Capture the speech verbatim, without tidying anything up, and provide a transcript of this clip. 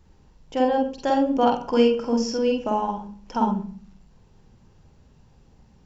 Jonathon bought Kueh Kosui for Tom